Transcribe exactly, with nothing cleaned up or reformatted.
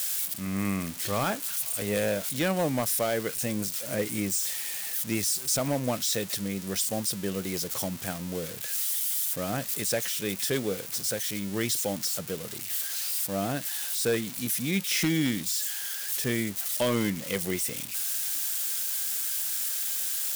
Mm. Right? Yeah. You know, one of my favourite things uh, is this. Someone once said to me, responsibility is a compound word. Right? It's actually two words. It's actually responsibility. Right? So if you choose to own everything,